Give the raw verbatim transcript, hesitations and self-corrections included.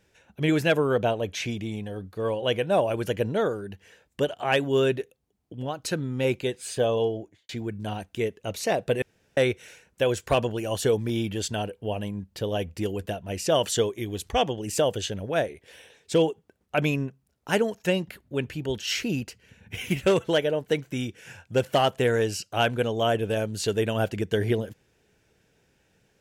I mean, it was never about like cheating or girl. Like, no, I was like a nerd, but I would want to make it so she would not get upset. But it, that was probably also me just not wanting to like deal with that myself. So it was probably selfish in a way. So, I mean, I don't think when people cheat, you know, like I don't think the the thought there is I'm going to lie to them so they don't have to get their healing.